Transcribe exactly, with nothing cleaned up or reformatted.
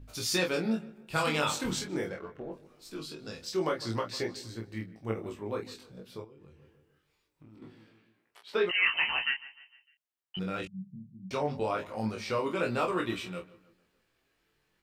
to seven coming still, up. Still sitting there, that report. Still sitting there. Still makes as much sense as it did when it was released. Absolutely. Mm. Stephen, the nation, John Blake on the show. We've got another edition of